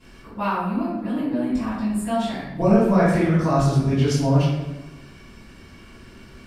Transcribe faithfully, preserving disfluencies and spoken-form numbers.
Wow, you were really, really tapped into Skillshare. One of my favorite classes that they just launched